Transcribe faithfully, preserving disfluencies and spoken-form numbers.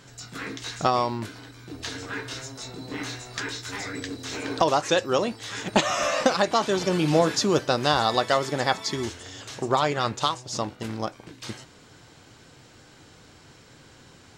Um. Oh, that's it? Really? I thought there was gonna be more to it than that. Like I was gonna have to ride on top of something like...